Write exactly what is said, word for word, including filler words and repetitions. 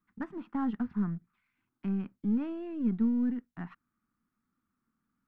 بس محتاج أفهم آه ليه يدور